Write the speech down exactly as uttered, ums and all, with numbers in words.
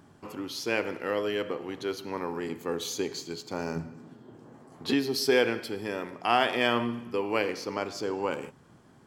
through seven earlier, but we just want to read verse six this time. Jesus said unto him, I am the way. Somebody say way.